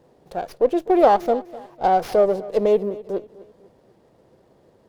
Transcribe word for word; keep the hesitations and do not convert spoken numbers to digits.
test, which is pretty awesome. Uh, so this, it made the,